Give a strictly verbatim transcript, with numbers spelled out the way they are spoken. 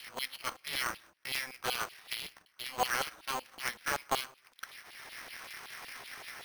which appears in the